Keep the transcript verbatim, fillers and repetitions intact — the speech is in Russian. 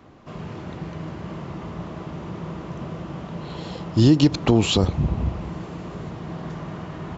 египтуса